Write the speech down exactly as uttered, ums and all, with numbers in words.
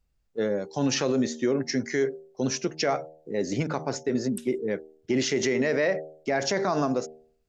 e, konuşalım istiyorum. Çünkü konuştukça e, zihin kapasitemizin ge- e, gelişeceğine ve gerçek anlamda